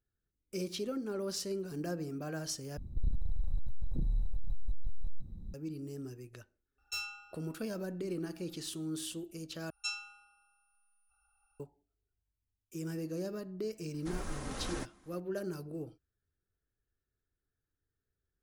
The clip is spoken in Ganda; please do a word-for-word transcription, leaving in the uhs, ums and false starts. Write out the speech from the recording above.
Ekiro naloose nga ndaba embalaasi eya abiri n'emabega. Ku mutwe yabadde erinako ekisunsu ekya emabega yabadde erina obukira wabula nagwo